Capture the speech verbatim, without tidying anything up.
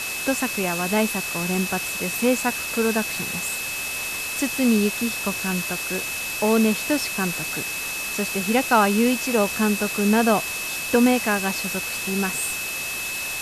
ヒット作や話題作を連発する制作プロダクションです。堤幸彦監督、大根仁監督、そして平川雄一郎監督などヒットメーカーが所属しています。